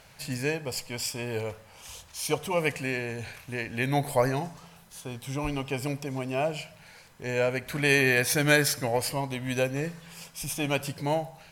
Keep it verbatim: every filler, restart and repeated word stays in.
préciser parce que c'est euh, surtout avec les, les, les non-croyants, c'est toujours une occasion de témoignage. Et avec tous les S M S qu'on reçoit en début d'année, systématiquement,